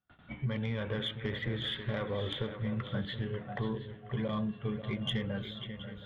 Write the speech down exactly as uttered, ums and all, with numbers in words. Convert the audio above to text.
Many other species have also been considered to belong to the genus.